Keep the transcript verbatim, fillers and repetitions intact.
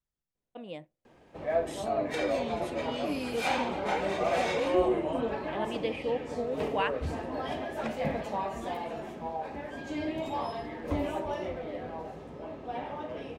A minha. Gente, que Ela me deixou com quatro.